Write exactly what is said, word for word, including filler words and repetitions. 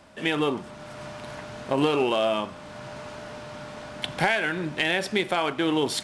me a little a little uh, pattern and asked me if I would do a little